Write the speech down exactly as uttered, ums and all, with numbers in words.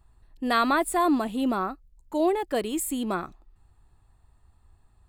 नामाचा महिमा कोण करी सीमा।